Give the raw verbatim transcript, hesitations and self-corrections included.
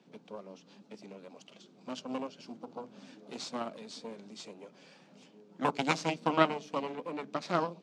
respecto a los vecinos de Móstoles. Más o menos es un poco ese es el diseño. Lo que ya se hizo una vez en el pasado